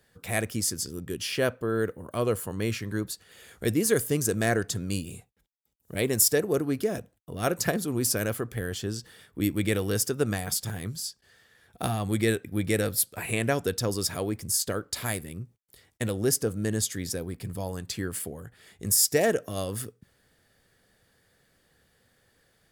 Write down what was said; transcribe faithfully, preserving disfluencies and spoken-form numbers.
catechesis of the Good Shepherd, or other formation groups, right? These are things that matter to me, right? Instead, what do we get? A lot of times when we sign up for parishes, we, we get a list of the Mass times. Um, we get we get a, a handout that tells us how we can start tithing, and a list of ministries that we can volunteer for, instead of